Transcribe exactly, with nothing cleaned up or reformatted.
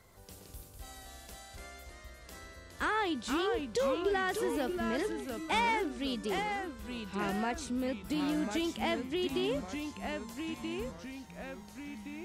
I drink two glasses of milk every day. Every day. How much milk do you drink every day? Drink every day. Drink every day.